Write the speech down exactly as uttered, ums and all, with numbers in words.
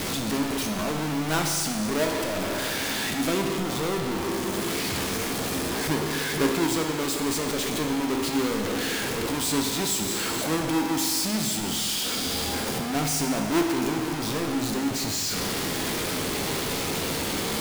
de dentro, algo nasce, brota e vai empurrando. Eu aqui usando uma expressão que acho que todo mundo aqui é, é consciente disso, quando os sisos nascem na boca, eles vão empurrando os dentes.